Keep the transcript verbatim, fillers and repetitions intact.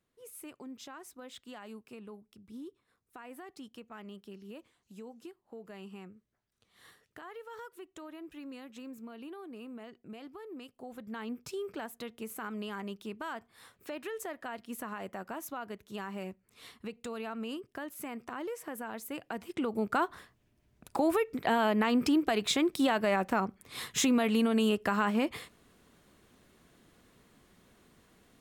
बीस से उनचास वर्ष की आयु के लोग भी फाइजर टीके पाने के लिए योग्य हो गए हैं। कार्यवाहक विक्टोरियन प्रीमियर जेम्स मर्लिनो ने मेल, मेलबर्न में कोविड उन्नीस क्लस्टर के सामने आने के बाद फेडरल सरकार की सहायता का स्वागत किया है। विक्टोरिया में कल सैंतालीस हजार से अधिक लोगों का कोविड उन्नीस परीक्षण किया गया था। श्री मर्लिनो ने यह कहा है